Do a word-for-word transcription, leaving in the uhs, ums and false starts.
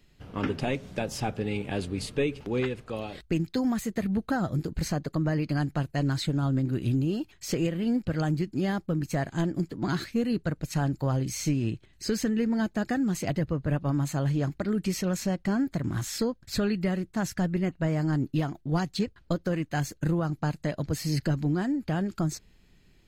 undertake. That's happening as we speak. We have got... Pintu masih terbuka untuk bersatu kembali dengan Partai Nasional minggu ini seiring berlanjutnya pembicaraan untuk mengakhiri perpecahan koalisi. Susan Lee mengatakan masih ada beberapa masalah yang perlu diselesaikan termasuk solidaritas kabinet bayangan yang wajib, otoritas ruang partai oposisi gabungan dan kons-